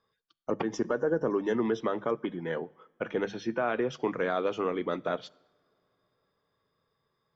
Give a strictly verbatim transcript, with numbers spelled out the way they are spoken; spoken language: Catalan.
Al Principat de Catalunya només manca el Pirineu, perquè necessita àrees conreades on alimentar-se.